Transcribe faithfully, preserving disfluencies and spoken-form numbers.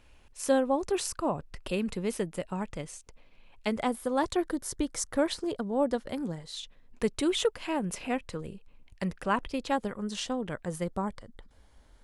Sir Walter Scott came to visit the artist, and as the latter could speak scarcely a word of English, the two shook hands heartily and clapped each other on the shoulder as they parted.